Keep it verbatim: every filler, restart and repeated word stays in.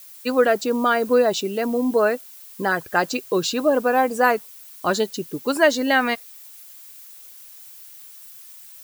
बॉलिवूडाची मायभूंय आशिल्ले मुंबय नाटकाची अशी भरभराट जायत अशें चिंतूंकच नाशिल्लें हावें.